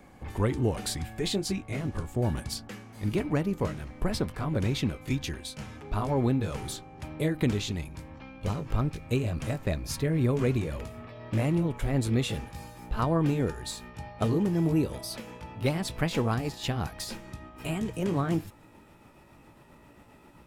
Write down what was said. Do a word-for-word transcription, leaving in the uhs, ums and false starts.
Great looks, efficiency, and performance. And get ready for an impressive combination of features: power windows, air conditioning, loud-pumped A M F M stereo radio, manual transmission, power mirrors, aluminum wheels, gas pressurized shocks, and inline